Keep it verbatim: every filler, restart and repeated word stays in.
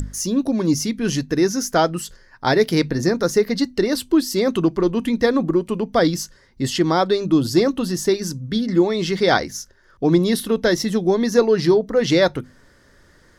Cinco municípios de três estados, área que representa cerca de três por cento do produto interno bruto do país, estimado em duzentos e seis bilhões de reais. O ministro Tarcísio Gomes elogiou o projeto.